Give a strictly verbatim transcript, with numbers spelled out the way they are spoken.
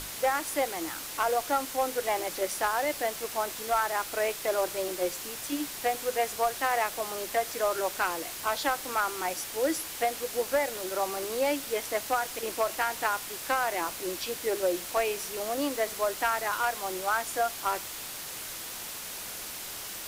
De asemenea, alocăm fondurile necesare pentru continuarea proiectelor de investiții, pentru dezvoltarea comunităților locale. Așa cum am mai spus, pentru Guvernul României este foarte importantă aplicarea principiului coeziunii în dezvoltarea armonioasă a